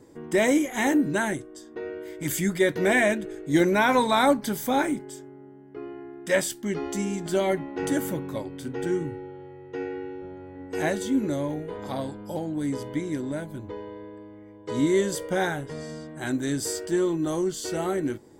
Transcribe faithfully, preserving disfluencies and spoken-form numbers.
day and night. If you get mad, you're not allowed to fight. Desperate deeds are difficult to do. As you know, I'll always be eleven. Years pass, and there's still no sign of